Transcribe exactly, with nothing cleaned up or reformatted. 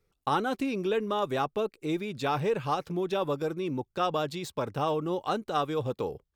આનાથી ઇંગ્લેન્ડમાં વ્યાપક એવી જાહેર હાથમોજા વગરની મુક્કાબાજી સ્પર્ધાઓનો અંત આવ્યો હતો.